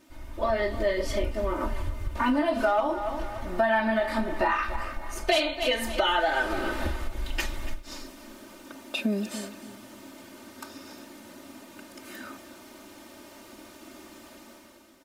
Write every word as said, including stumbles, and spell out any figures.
What did they take them off? I'm gonna go, but I'm gonna come back. Spank his bottom. Truth.